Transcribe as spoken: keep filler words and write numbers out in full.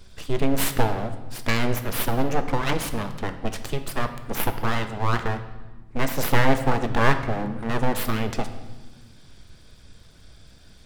Heating stove spans the cylindrical ice melter, which keeps up the supply of water necessary for the darkroom and other scientific